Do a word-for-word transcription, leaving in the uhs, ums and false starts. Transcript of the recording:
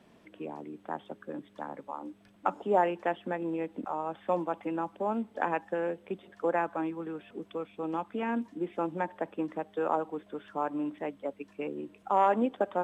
kiállítás a könyvtárban. A kiállítás megnyílt a szombati napon, tehát kicsit korábban, július utolsó napján, viszont megtekinthető augusztus harmincegyedikéig. A nyitva